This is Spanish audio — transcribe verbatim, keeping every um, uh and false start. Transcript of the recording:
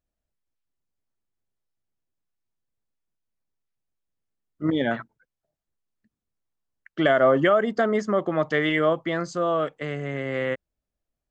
Mira, claro, yo ahorita mismo, como te digo, pienso